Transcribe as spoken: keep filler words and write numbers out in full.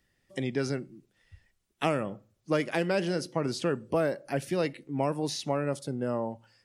And he doesn't, I don't know. Like, I imagine that's part of the story, but I feel like Marvel's smart enough to know